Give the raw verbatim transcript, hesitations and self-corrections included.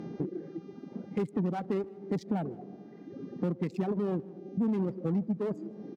este debate es claro, porque si algo tienen los políticos